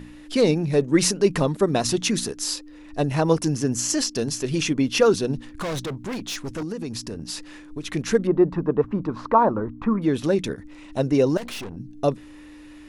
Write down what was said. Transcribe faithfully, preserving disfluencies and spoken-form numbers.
King had recently come from Massachusetts, and Hamilton's insistence that he should be chosen caused a breach with the Livingstons, which contributed to the defeat of Schuyler two years later and the election of